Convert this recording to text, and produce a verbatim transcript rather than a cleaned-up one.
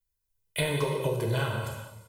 angle of the mouth.